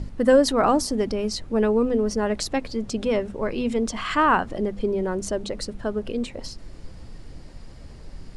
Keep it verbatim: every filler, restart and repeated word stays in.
But those were also the days when a woman was not expected to give or even to have an opinion on subjects of public interest.